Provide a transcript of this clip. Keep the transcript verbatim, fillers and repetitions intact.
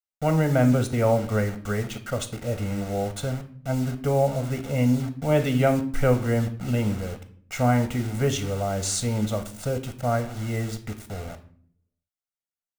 One remembers the old grey bridge across the eddying water and the door of the inn where the young pilgrim lingered, trying to visualize scenes of thirty-five years before.